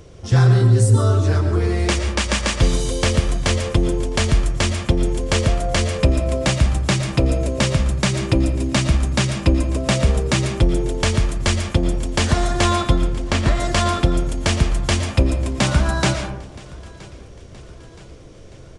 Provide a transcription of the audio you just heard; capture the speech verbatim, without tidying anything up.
Jam in the small jam way.